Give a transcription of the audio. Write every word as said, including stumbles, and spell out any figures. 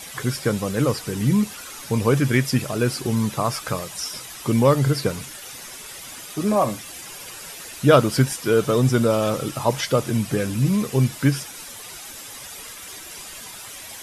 Christian Vanell aus Berlin und heute dreht sich alles um Taskcards. Guten Morgen, Christian. Guten Morgen. Ja, du sitzt äh, bei uns in der Hauptstadt in Berlin und bist